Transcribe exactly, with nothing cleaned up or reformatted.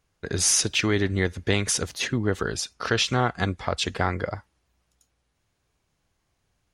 is situated near the banks of two rivers, Krishna and Panchaganga.